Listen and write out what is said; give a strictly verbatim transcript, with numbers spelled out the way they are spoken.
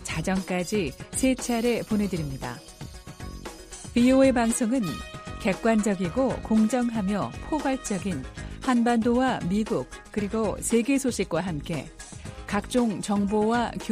자정까지 세 차례 보내드립니다. 비오에이 방송은 객관적이고 공정하며 포괄적인 한반도와 미국 그리고 세계 소식과 함께 각종 정보와